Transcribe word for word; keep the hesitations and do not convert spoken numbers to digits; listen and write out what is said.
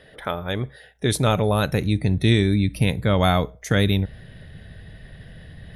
time. There's not a lot that you can do. You can't go out trading